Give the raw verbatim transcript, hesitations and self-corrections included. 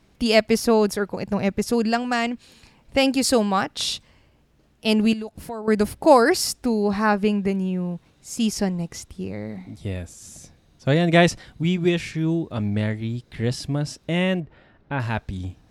the episodes or kung itong episode lang man. Thank you so much. And we look forward, of course, to having the new season next year. Yes. So ayan guys, we wish you a Merry Christmas and a Happy